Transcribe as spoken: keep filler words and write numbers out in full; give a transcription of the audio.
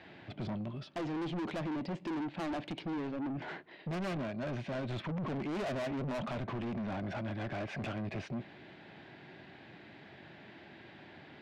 was Besonderes. Also nicht nur Klarinettistinnen fallen auf die Knie, sondern... Nein, nein, nein, das ist ja das Publikum eh, aber eben auch gerade Kollegen sagen, es ist einer der geilsten Klarinettisten.